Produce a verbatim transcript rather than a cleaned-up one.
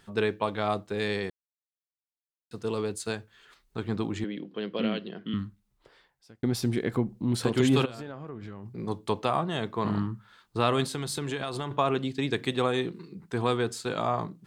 dry plakáty a tyhle věci, tak mě to uživí úplně parádně. Mm, mm. Taky myslím, že jako musel to jít hrozně nahoru, že jo? No totálně, jako no. Mm. Zároveň si myslím, že já znám pár lidí, kteří taky dělají tyhle věci a